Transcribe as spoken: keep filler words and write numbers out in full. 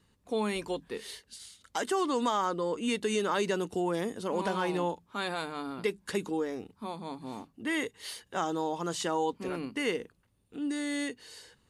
公園行こうって。あ、ちょうどまああの家と家の間の公園、そのお互いのでっかい公園であの話し合おうってなって、うん、で